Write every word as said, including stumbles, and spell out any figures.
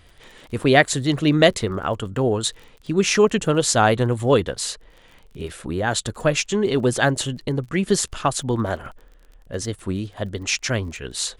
If we accidentally met him out of doors, he was sure to turn aside and avoid us. If we asked a question, it was answered in the briefest possible manner, as if we had been strangers.